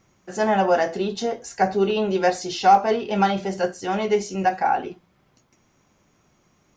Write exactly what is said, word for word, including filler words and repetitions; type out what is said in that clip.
L'azione lavoratrice scaturì in diversi scioperi e manifestazioni dei sindacali.